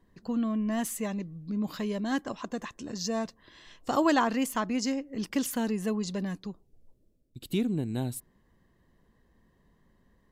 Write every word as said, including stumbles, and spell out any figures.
يكونوا الناس يعني بمخيمات أو حتى تحت الأشجار. فأول عريس عم يجي الكل صار يزوج بناته. كتير من الناس